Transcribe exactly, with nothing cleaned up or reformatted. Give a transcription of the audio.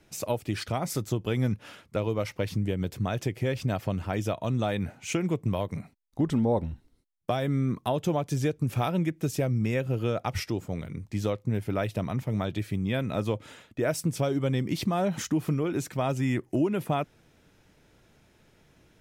auf die Straße zu bringen. Darüber sprechen wir mit Malte Kirchner von Heise Online. Schönen guten Morgen. Guten Morgen. Beim automatisierten Fahren gibt es ja mehrere Abstufungen. Die sollten wir vielleicht am Anfang mal definieren. Also die ersten zwei übernehme ich mal. Stufe null ist quasi ohne Fahrt.